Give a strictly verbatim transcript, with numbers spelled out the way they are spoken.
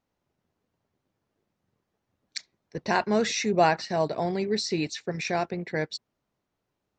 The topmost shoebox held only receipts from shopping trips.